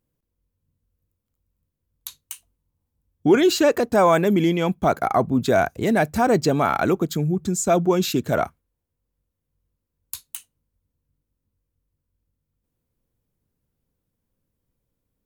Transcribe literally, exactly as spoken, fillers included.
Wurin shaƙatawa na Millennium Park a Abuja yana tara jama'a a lokacin hutun sabuwar shekara.